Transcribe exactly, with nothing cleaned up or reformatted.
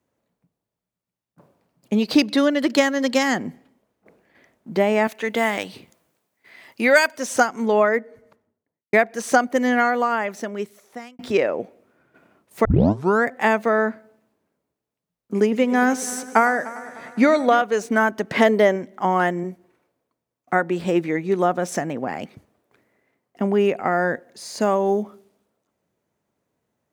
And you keep doing it again and again, day after day. You're up to something, Lord. You're up to something in our lives, and we thank you for never, ever leaving us. Our, your love is not dependent on our behavior. You love us anyway. And we are so